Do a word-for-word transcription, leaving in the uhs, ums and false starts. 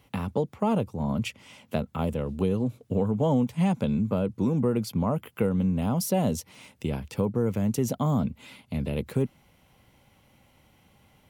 Apple product launch that either will or won't happen, but Bloomberg's Mark Gurman now says the October event is on and that it could